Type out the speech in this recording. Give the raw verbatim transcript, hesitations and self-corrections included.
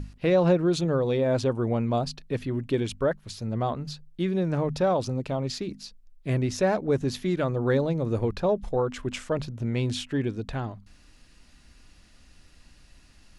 Hale had risen early, as everyone must, if he would get his breakfast in the mountains, even in the hotels in the county seats, and he sat with his feet on the railing of the hotel porch which fronted the main street of the town.